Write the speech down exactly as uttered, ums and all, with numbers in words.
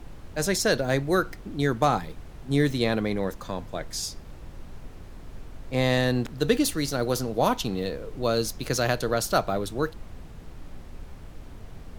as I said, I work nearby, near the Anime North complex. And the biggest reason I wasn't watching it was because I had to rest up. I was working.